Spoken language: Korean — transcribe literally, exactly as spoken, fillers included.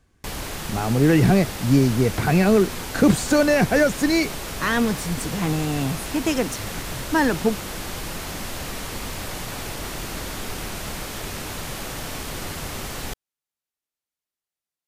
마무리를 향해 얘기의 방향을 급선회 하였으니 아무튼지 간에 새댁은 정말로 복...